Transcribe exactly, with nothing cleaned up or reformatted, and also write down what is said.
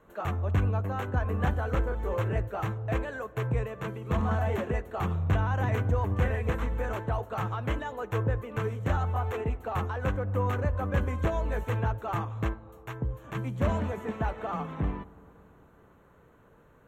Ochinga kaka ni nata loto toreka. Enge lo que quiere baby mama ra yereka. Nara ejo quiere ngezi pero tauka. Amina ngojo baby no ija paperika. A loto toreka baby jonge sinaka. Ijonge sinaka.